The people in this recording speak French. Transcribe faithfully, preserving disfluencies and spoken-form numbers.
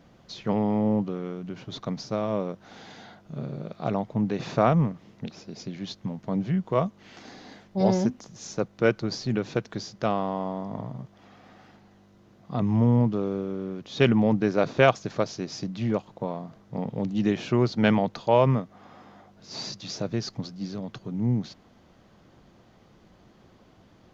de, de choses comme ça euh, euh, à l'encontre des femmes. Mais c'est c'est juste mon point de vue, quoi. Bon, Mhm. c'est- ça peut être aussi le fait que c'est un, un monde, euh, tu sais, le monde des affaires, des fois c'est c'est dur, quoi. On, on dit des choses, même entre hommes. Si tu savais ce qu'on se disait entre nous,